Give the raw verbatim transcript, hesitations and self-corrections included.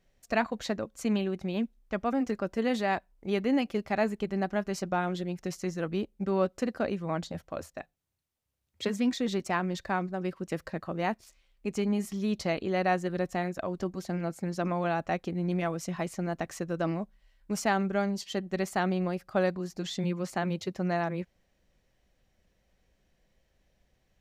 strachu przed obcymi ludźmi, to powiem tylko tyle, że jedyne kilka razy, kiedy naprawdę się bałam, że mi ktoś coś zrobi, było tylko i wyłącznie w Polsce. Przez większość życia mieszkałam w Nowej Hucie w Krakowie, gdzie nie zliczę, ile razy wracając autobusem nocnym za mało lata, kiedy nie miało się hajsu na taksy do domu, musiałam bronić przed dresami moich kolegów z dłuższymi włosami czy tunelami